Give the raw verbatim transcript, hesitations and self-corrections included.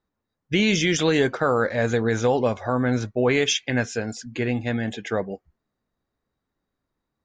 These usually occur as a result of Herman's boyish innocence getting him into trouble.